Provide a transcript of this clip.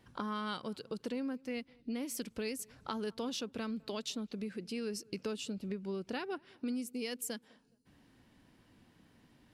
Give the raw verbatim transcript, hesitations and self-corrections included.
А от отримати не сюрприз, але то, що прям точно тобі хотілося і точно тобі було треба, мені здається,